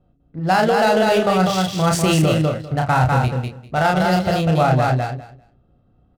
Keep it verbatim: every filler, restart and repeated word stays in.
Lalo-lalo na yung mga, mga sailor na Catholic. Marami nilang paniniwala